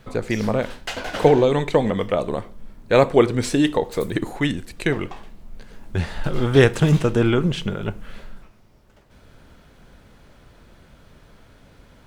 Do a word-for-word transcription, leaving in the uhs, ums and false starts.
Jag filmade. Kolla hur de krånglar med brädorna. Jag har på lite musik också. Det är ju skitkul. Vet du inte att det är lunch nu eller?